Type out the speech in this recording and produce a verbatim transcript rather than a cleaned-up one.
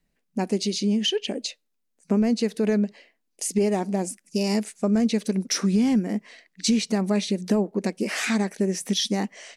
na te dzieci nie krzyczeć. W momencie, w którym wzbiera w nas gniew, w momencie, w którym czujemy gdzieś tam właśnie w dołku takie charakterystycznie